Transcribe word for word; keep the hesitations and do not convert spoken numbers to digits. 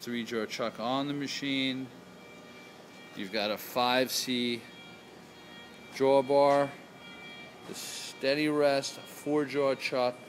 three drawer chuck on the machine. You've got a five C drawer bar, the steady rest, four drawer chuck,